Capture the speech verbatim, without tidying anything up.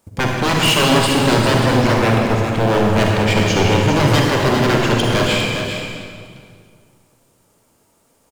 Po pierwsze jest tutaj bardzo dużo wątków, które warto się przyjrzeć. Chyba warto ten grę przeczytać